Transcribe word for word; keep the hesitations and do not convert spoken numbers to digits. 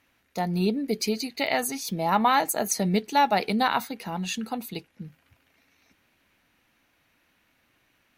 Daneben betätigte er sich mehrmals als Vermittler bei innerafrikanischen Konflikten.